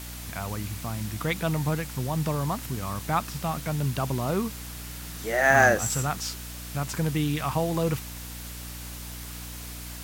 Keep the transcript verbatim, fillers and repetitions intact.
uh, where you can find the Great Gundam Project for one dollar a month. We are about to start Gundam double oh. Yes. Um, so that's that's going to be a whole load of